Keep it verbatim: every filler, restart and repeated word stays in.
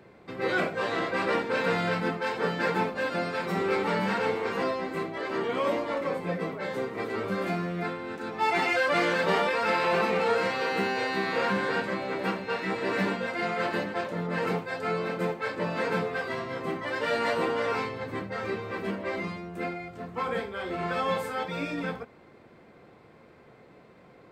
Morena linda, osa minha.